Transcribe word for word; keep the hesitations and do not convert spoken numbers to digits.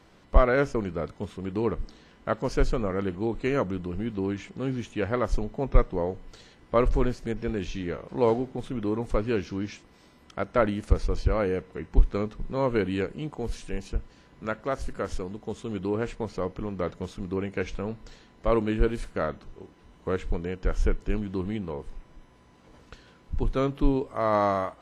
Para essa unidade consumidora, a concessionária alegou que em abril de dois mil e dois não existia relação contratual para o fornecimento de energia, logo o consumidor não fazia jus à tarifa social à época e, portanto, não haveria inconsistência na classificação do consumidor responsável pela unidade consumidora em questão para o mês verificado, correspondente a setembro de dois mil e nove. Portanto, a,